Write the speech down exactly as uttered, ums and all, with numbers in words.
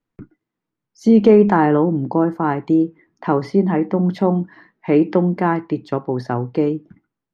司機大佬唔該快啲，頭先喺東涌喜東街跌左部手機